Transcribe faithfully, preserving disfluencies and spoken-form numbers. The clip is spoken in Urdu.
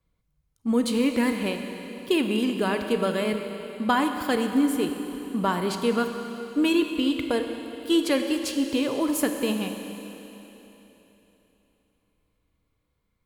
مجھے ڈر ہے کہ وہیل گارڈ کے بغیر بائیک خریدنے سے بارش کے وقت میری پیٹھ پر کیچڑ کے چھینٹے اڑ سکتے ہیں۔